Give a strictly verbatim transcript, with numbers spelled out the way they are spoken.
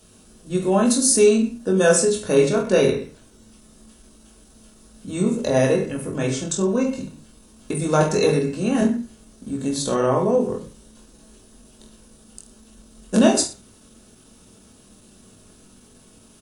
you're going to see the message page updated. You've added information to a wiki. If you'd like to edit again, you can start all over. The next